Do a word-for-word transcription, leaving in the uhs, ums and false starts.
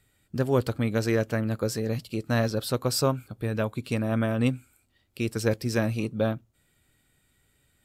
De voltak még az életemnek azért egy-két nehezebb szakasza, ha például ki kéne emelni. kétezer-tizenhétben